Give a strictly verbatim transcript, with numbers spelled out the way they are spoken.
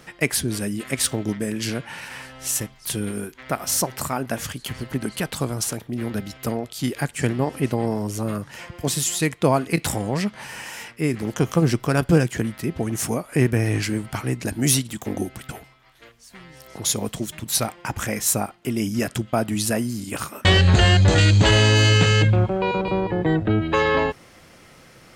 ex-Zaïre, ex-Congo belge, cette euh, centrale d'Afrique peuplée de quatre-vingt-cinq millions d'habitants qui actuellement est dans un processus électoral étrange. Et donc, comme je colle un peu à l'actualité pour une fois, eh ben, je vais vous parler de la musique du Congo plutôt. On se retrouve tout ça après ça et les Yatupa du Zaïre.